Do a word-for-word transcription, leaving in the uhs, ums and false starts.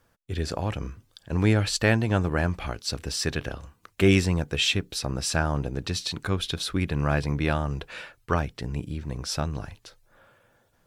It is autumn, and we are standing on the ramparts of the citadel, gazing at the ships on the Sound and the distant coast of Sweden rising beyond, bright in the evening sunlight.